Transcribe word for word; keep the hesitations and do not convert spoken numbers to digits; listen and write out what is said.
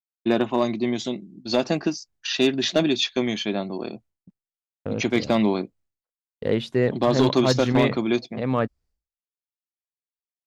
Ellere falan gidemiyorsun. Zaten kız şehir dışına bile çıkamıyor şeyden dolayı. Evet ya. Köpekten dolayı. Ya işte Bazı hem otobüsler falan hacmi kabul etmiyor. hem